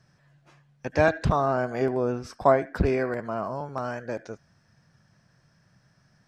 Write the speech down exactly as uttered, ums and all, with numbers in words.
At that time, it was quite clear in my own mind that the